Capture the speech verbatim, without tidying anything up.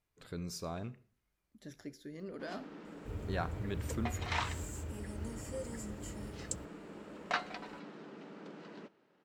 drin sein. Das kriegst du hin, oder? Ja, mit fünf.